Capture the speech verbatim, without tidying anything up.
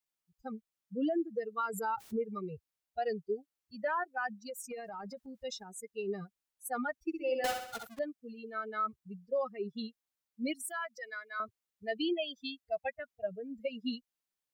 कथं बुलंद दरवाजा निर्ममे, परन्तु इदार राज्यस्य राजपूतशासकेन समर्थितेन अफगन कुलीनानां विद्रोहैः मिर्जा जनानां नवीनैः कपटप्रबन्धैः